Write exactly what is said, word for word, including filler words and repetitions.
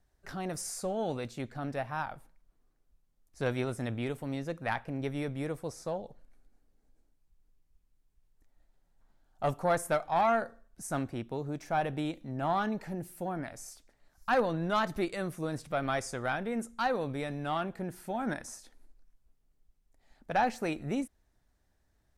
kind of soul that you come to have. So if you listen to beautiful music, that can give you a beautiful soul. Of course, there are some people who try to be non-conformist. I will not be influenced by my surroundings. I will be a non-conformist. But actually, these